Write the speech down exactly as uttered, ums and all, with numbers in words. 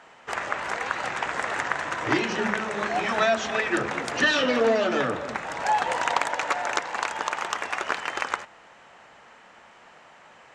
He's your new U S leader, Jeremy Warner.